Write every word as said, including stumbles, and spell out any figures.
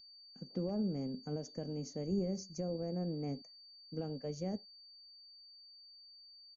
Actualment a les carnisseries ja ho venen net, blanquejat.